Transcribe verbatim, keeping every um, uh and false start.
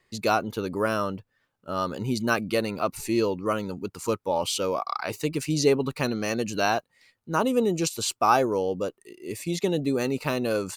he's gotten to the ground, um, and he's not getting upfield running the, with the football. So I think if he's able to kind of manage that, not even in just the spy role, but if he's going to do any kind of